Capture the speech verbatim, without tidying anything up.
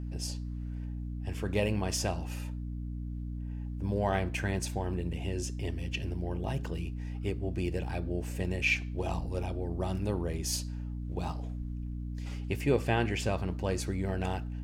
is, and forgetting myself, the more I am transformed into his image, and the more likely it will be that I will finish well, that I will run the race well. If you have found yourself in a place where you are not